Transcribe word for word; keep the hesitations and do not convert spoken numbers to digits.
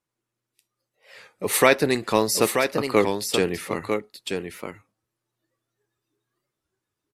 A frightening concept, a frightening occurred, concept Jennifer. occurred to Jennifer.